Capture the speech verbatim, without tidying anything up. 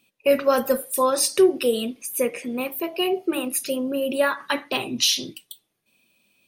It was the first to gain significant mainstream media attention.